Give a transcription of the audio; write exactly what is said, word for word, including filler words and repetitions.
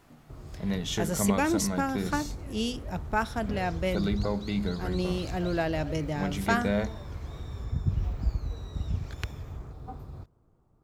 אז הסיבה מספר אחת היא הפחד לאבד. אני עלולה לאבד האלפא.